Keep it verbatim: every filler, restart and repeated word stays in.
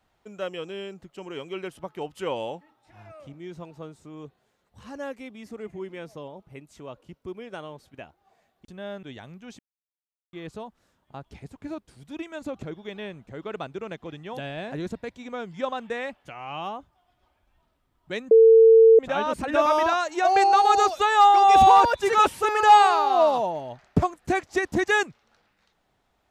한다면은 득점으로 연결될 수밖에 없죠. 자, 김유성 선수 환하게 미소를 보이면서 벤치와 기쁨을 나눴습니다. 지난 양조시에서 아, 계속해서 두드리면서 결국에는 결과를 만들어냈거든요. 네. 아, 여기서 뺏기기만 위험한데. 자, 왼입니다. 달려갑니다. 이한빈 오! 넘어졌어요. 여기서 찍었습니다. 평택 제트즌